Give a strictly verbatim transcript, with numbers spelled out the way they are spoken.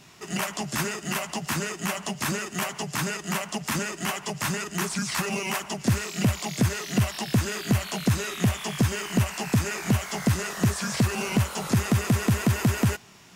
Like a pimp, like a pimp, like a pimp, like a pimp, like a pimp, like a pimp. If you feelin' like a pimp, like a pimp, like a pimp, like a pimp, like a pimp, like a pimp, like a pimp. If you feelin' like a pimp.